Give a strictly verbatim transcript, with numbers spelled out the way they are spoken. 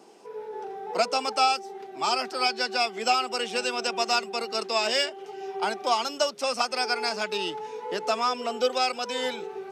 प्रथमतःच महाराष्ट्र राज्याच्या विधान परिषदेमध्ये पदार्पण करतो आहे आणि तो आनंद उत्सव साजरा करण्यासाठी हे तमाम नंदुरबारमधील